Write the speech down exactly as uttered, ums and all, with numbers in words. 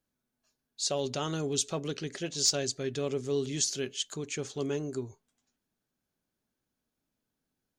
Saldana was publicly criticized by Dorival Justrich, coach of Flamengo.